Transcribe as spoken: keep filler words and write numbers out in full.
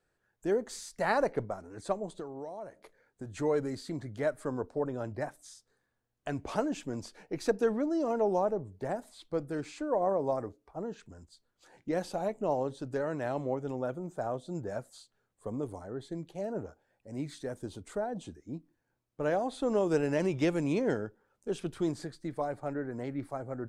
They're ecstatic about it. It's almost erotic, the joy they seem to get from reporting on deaths and punishments, except there really aren't a lot of deaths, but there sure are a lot of punishments. Yes, I acknowledge that there are now more than eleven thousand deaths from the virus in Canada, and each death is a tragedy. But I also know that in any given year, there's between six thousand five hundred and eight thousand five hundred